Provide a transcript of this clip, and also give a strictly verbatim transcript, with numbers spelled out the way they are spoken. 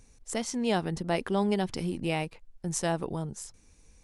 Set in the oven to bake long enough to heat the egg, and serve at once.